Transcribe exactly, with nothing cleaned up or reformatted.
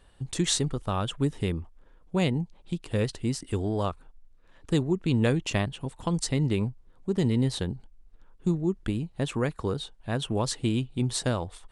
to sympathize with him when he cursed his ill luck. There would be no chance of contending with an innocent who would be as reckless as was he himself.